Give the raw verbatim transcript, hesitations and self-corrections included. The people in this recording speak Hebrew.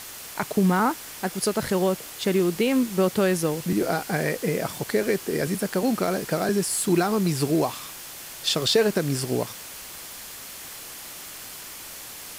עקומה על קבוצות אחרות של יהודים באותו אזור. בדיוק, החוקרת עזיזה קרום קרא, קרא לזה סולם המזרוח, שרשרת המזרוח.